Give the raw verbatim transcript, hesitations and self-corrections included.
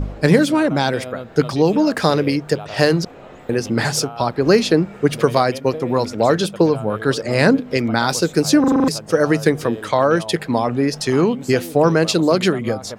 And here's why it matters, Brett. The global economy depends on its massive population, which provides both the world's largest pool of workers and a massive consumer base for everything from cars to commodities to the aforementioned luxury goods.